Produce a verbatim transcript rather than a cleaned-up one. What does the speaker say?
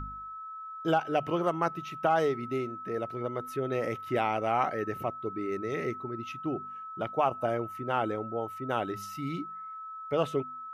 La, la programmaticità è evidente, la programmazione è chiara ed è fatto bene, e come dici tu, la quarta è un finale, è un buon finale, sì, però sono